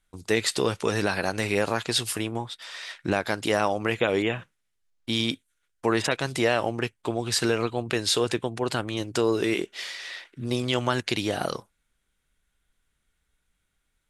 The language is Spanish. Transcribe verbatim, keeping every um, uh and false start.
contexto después de las grandes guerras que sufrimos, la cantidad de hombres que había y por esa cantidad de hombres como que se le recompensó este comportamiento de niño malcriado.